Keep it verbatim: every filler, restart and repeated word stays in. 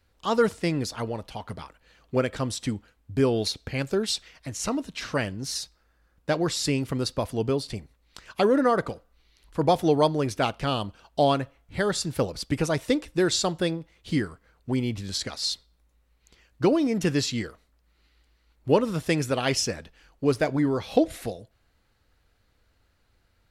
Other things I want to talk about when it comes to Bills Panthers and some of the trends that we're seeing from this Buffalo Bills team. I wrote an article for Buffalo Rumblings dot com on Harrison Phillips because I think there's something here we need to discuss. Going into this year, one of the things that I said was that we were hopeful